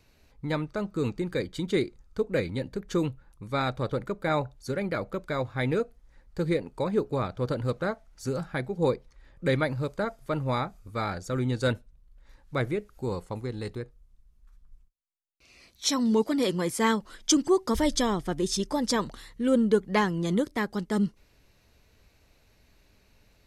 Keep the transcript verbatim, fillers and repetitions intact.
nhằm tăng cường tin cậy chính trị, thúc đẩy nhận thức chung và thỏa thuận cấp cao giữa lãnh đạo cấp cao hai nước, thực hiện có hiệu quả thỏa thuận hợp tác giữa hai quốc hội, đẩy mạnh hợp tác văn hóa và giao lưu nhân dân. Bài viết của phóng viên Lê Tuyết. Trong mối quan hệ ngoại giao, Trung Quốc có vai trò và vị trí quan trọng, luôn được Đảng, Nhà nước ta quan tâm.